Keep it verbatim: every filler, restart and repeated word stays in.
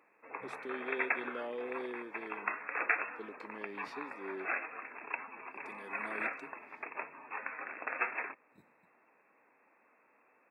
Estoy de, del lado de, de, de lo que me dices, de, de tener un hábito.